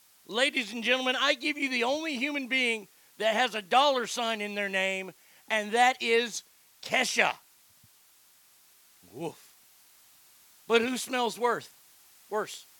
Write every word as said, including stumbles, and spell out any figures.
Ladies and gentlemen, I give you the only human being that has a dollar sign in their name, and that is Kesha. Woof. But who smells worse? Worse?